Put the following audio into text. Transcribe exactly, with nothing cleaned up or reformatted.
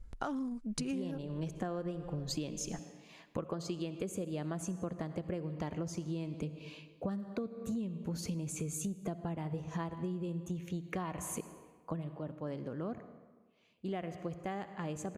Oh, dear. Tiene un estado de inconsciencia. Por consiguiente, sería más importante preguntar lo siguiente: ¿cuánto tiempo se necesita para dejar de identificarse con el cuerpo del dolor? Y la respuesta a esa